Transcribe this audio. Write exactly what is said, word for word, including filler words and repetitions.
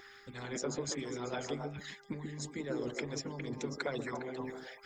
esa sociedad, alguien muy inspirador que en ese momento cayó